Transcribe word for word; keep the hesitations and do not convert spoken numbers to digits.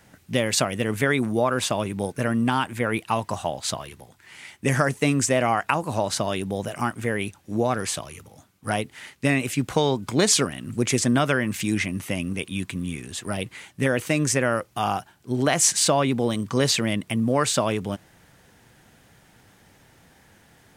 that are sorry that are very water soluble that are not very alcohol soluble. There are things that are alcohol soluble that aren't very water soluble, right? Then if you pull glycerin, which is another infusion thing that you can use, right? There are things that are uh, less soluble in glycerin and more soluble in